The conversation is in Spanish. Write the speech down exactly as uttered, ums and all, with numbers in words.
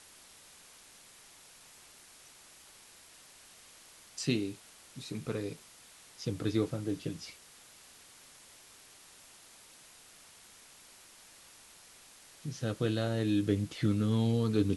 Sí, yo siempre, siempre he sido fan del Chelsea. Esa fue la del veintiuno,